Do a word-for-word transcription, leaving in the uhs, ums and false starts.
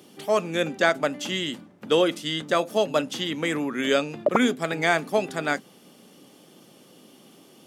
ถอนเงินจากบัญชีโดยที่เจ้าของบัญชีไม่รู้เรื่องหรือพนักงานของธนาคาร